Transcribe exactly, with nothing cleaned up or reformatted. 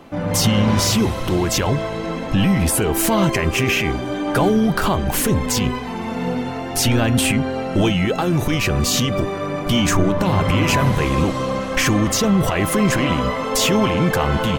锦绣多娇，绿色发展之势高亢奋进。金安区位于安徽省西部，地处大别山北麓，属江淮分水岭丘陵港地